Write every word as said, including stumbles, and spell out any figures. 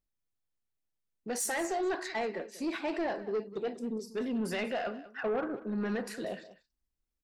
بس عايزه اقول لك حاجه، في حاجه بجد بجد بالنسبه لي مزعجه قوي، حوار الممات في الاخر.